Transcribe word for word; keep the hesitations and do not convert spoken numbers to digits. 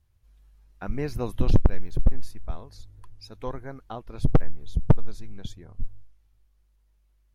A més dels dos premis principals, s'atorguen altres premis, per designació.